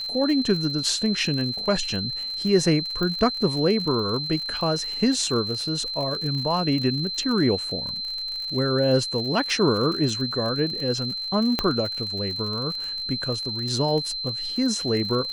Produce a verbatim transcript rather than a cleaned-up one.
According to the distinction in question, he is a productive laborer because his services are embodied in material form, whereas the lecturer is regarded as an unproductive laborer because the results of his labor